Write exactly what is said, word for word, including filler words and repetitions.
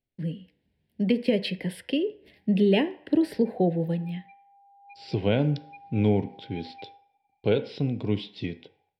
Дитячі казки для прослуховування. Свен Нурквіст. Петсон грустит.